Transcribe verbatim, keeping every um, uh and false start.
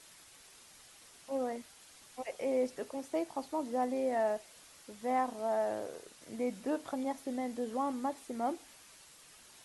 Ouais. Ouais, et je te conseille franchement d'y aller euh, vers euh, les deux premières semaines de juin maximum.